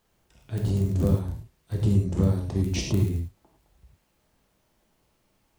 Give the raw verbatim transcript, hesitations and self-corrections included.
один два один два три четыре